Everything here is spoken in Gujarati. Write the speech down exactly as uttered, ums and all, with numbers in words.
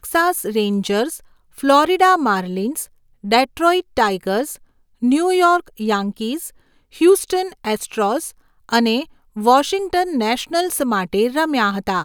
Texas Rangers, Florida Marlins, Detroit Tigers, New York Yankees, Houston Astros અને વોશિંગ્ટન નેશનલ્સ માટે રમ્યા હતા.